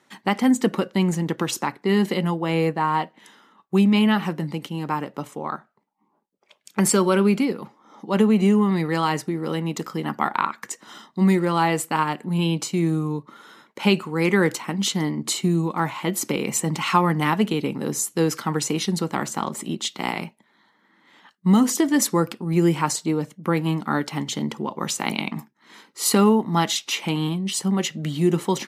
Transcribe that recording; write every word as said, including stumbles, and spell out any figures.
that tends to put things into perspective in a way that we may not have been thinking about it before. And so what do we do? What do we do when we realize we really need to clean up our act? When we realize that we need to pay greater attention to our headspace and to how we're navigating those, those conversations with ourselves each day? Most of this work really has to do with bringing our attention to what we're saying. So much change, so much beautiful